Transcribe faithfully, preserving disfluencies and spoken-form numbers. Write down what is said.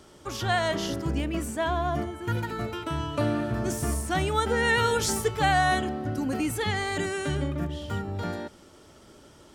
Gesto de amizade, sem um adeus sequer tu me dizeres.